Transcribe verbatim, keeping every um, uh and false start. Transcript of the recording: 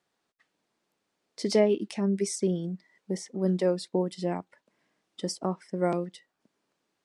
Today it can be seen, with windows boarded up, just off the road.